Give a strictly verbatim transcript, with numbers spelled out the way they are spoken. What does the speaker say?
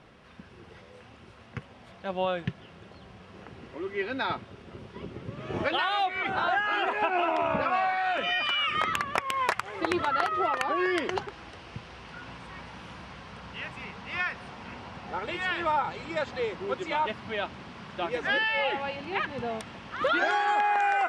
Jawohl. Und Luki, renn da. Renn da! Jawohl! Willi, war dein Tor, wa? Nach links rüber, hier steht. Und sie ab. Hier ist aber ihr lebt nicht doch.